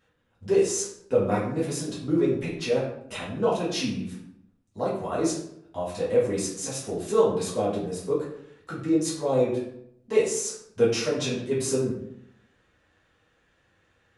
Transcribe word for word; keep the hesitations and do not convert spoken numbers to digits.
This, the magnificent moving picture cannot achieve. Likewise, after every successful film described in this book could be inscribed, this, the trenchant Ibsen